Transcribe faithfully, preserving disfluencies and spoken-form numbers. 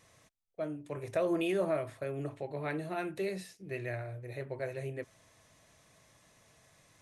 Cuan- porque Estados Unidos ah, fue unos pocos años antes de, la- de las épocas de las independencias.